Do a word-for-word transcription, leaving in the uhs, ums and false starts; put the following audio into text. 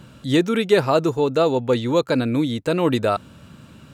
ಎದುರಿಗೆ ಹಾದುಹೋದ ಒಬ್ಬ ಯುವಕನನ್ನು ಈತ ನೋಡಿದ.